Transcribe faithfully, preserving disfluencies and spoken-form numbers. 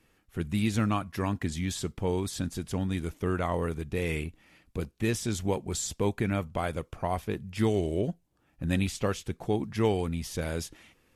For these are not drunk as you suppose, since it's only the third hour of the day, but this is what was spoken of by the prophet Joel. And then he starts to quote Joel, and he says,